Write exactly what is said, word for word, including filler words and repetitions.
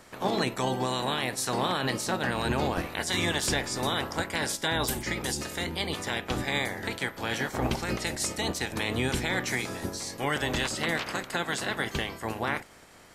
Only Goldwell Alliance Salon in Southern Illinois. As a unisex salon, Click has styles and treatments to fit any type of hair. Pick your pleasure from Click's extensive menu of hair treatments. More than just hair, Click covers everything from wax